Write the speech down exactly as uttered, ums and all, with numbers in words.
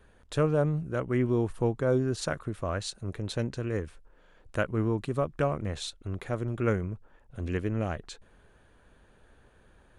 Tell them that we will forego the sacrifice and consent to live, that we will give up darkness and cavern gloom and live in light.